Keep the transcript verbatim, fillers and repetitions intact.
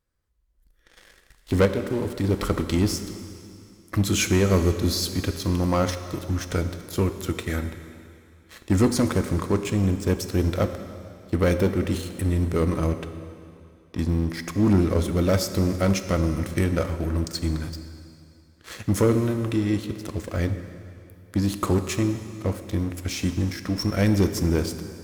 Je weiter du auf dieser Treppe gehst, umso schwerer wird es, wieder zum Normalzustand zurückzukehren. Die Wirksamkeit von Coaching nimmt selbstredend ab, je weiter du dich in den Burnout, diesen Strudel aus Überlastung, Anspannung und fehlender Erholung ziehen lässt. Im Folgenden gehe ich jetzt darauf ein, wie sich Coaching auf den verschiedenen Stufen einsetzen lässt